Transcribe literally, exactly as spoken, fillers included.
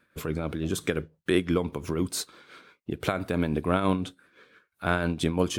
For example, you just get a big lump of roots, you plant them in the ground and you mulch